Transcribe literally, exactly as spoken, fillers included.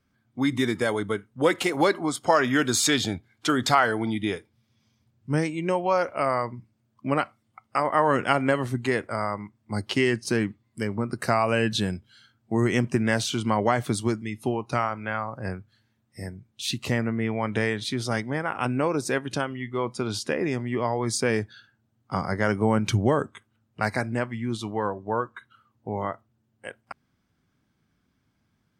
we did it that way. But what can, what was part of your decision to retire when you did? Man, you know what? Um, when I, I, I I'll never forget. Um, my kids they they went to college and we were empty nesters. My wife is with me full time now, and and she came to me one day and she was like, "Man, I, I noticed every time you go to the stadium, you always say, uh, I got to go into work.' Like I never use the word work or."